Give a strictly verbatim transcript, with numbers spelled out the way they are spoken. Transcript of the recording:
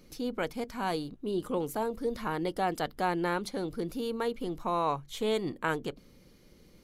ที่ประเทศไทยมีโครงสร้างพื้นฐานในการจัดการน้ำเชิงพื้นที่ไม่เพียงพอเช่นอ่างเก็บ